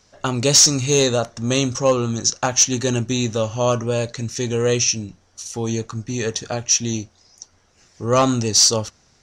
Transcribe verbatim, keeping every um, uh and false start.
I'm guessing here that the main problem is actually going to be the hardware configuration for your computer to actually run this software.